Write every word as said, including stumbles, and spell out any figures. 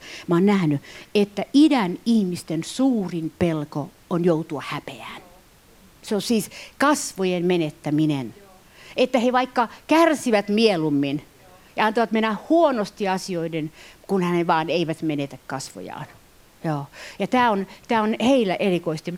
Mä oon nähnyt, että idän ihmisten suurin pelko on joutua häpeään. Se on siis kasvojen menettäminen. Että he vaikka kärsivät mieluummin ja antavat mennä huonosti asioiden, kun he vaan eivät menetä kasvojaan. Joo. Ja tämä on, tää on heillä erikoisesti.